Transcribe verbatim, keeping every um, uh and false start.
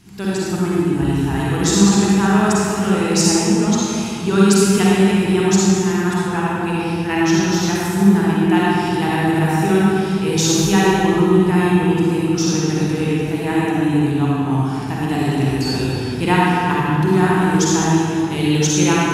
Toda esta forma individualizada. Y por eso hemos empezado este ciclo de desayunos y hoy especialmente queríamos empezar más por algo que para nosotros era fundamental, la recuperación eh, social, económica y política incluso del territorio de Bizkaia y también de Bilbao como capital del territorio. Era la cultura de Euskadi, el euskera